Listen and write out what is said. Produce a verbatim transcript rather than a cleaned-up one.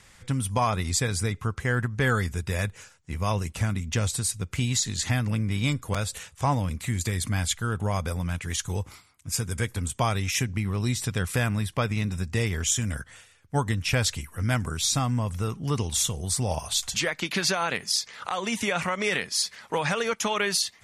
victims' bodies as they prepare to bury the dead. The Uvalde County Justice of the Peace is handling the inquest following Tuesday's massacre at Robb Elementary School and said the victims' bodies should be released to their families by the end of the day or sooner. Morgan Chesky remembers some of the little souls lost. Jackie Cazares, Alicia Ramirez, Rogelio Torres,